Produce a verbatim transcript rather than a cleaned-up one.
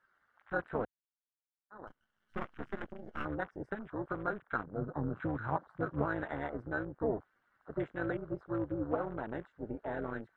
Her choice. Facilities are less essential for most travellers on the short hops that Ryanair is known for. Additionally, this will be well managed with the airline's